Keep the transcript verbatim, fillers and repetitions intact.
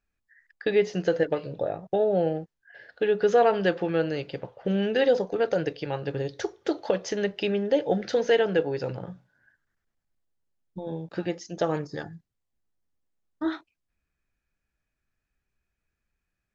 그게 진짜 대박인 거야. 어. 그리고 그 사람들 보면은 이렇게 막 공들여서 꾸몄다는 느낌 안 들고 되게 툭툭 걸친 느낌인데 엄청 세련돼 보이잖아. 어, 그게 진짜 간지야. 아,